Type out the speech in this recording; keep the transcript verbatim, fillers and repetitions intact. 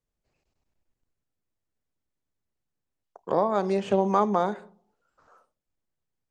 Ó, a minha chama Mamá.